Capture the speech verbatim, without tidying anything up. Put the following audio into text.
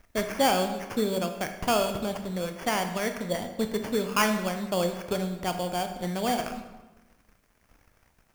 If so, his two little front toes must have made sad work of it, with the two hind ones always getting doubled up in the way.